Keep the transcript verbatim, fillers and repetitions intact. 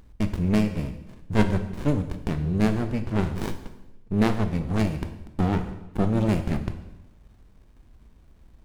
It may be that the food will never be grown, never be weighed or formulated.